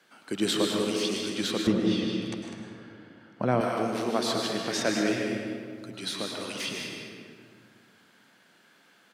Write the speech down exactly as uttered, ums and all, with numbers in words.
Que Dieu soit glorifié, que Dieu soit béni. Voilà, bonjour à ceux que je n'ai pas salués. Que Dieu soit glorifié.